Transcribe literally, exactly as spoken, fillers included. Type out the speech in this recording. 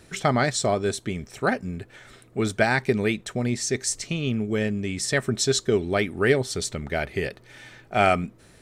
First time I saw this being threatened was back in late twenty sixteen when the San Francisco light rail system got hit. Um,